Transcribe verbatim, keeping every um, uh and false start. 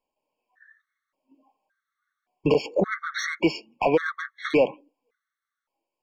The school website is available here.